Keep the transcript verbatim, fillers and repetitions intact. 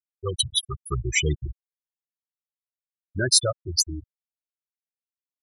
filters for further shaping. Next up is the